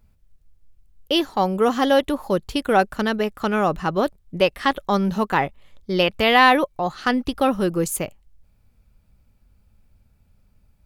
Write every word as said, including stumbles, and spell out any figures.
এই সংগ্ৰহালয়টো সঠিক ৰক্ষণাবেক্ষণৰ অভাৱত দেখাত অন্ধকাৰ, লেতেৰা আৰু অশান্তিকৰ হৈ গৈছে।